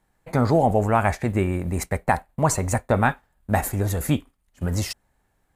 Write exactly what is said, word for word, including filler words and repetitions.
qu'un jour, on va vouloir acheter des, des spectacles. Moi, c'est exactement ma philosophie. Je me dis,